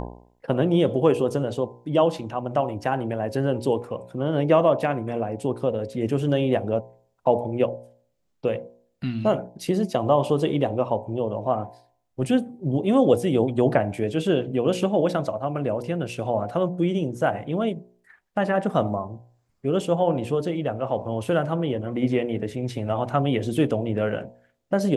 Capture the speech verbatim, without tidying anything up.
可能你也不会说真的说邀请他们到你家里面来真正做客，可能能邀到家里面来做客的，也就是那一两个好朋友。对，嗯，那其实讲到说这一两个好朋友的话，我觉得我因为我自己有有感觉，就是有的时候我想找他们聊天的时候啊，他们不一定在，因为大家就很忙。有的时候你说这一两个好朋友，虽然他们也能理解你的心情，然后他们也是最懂你的人，但是有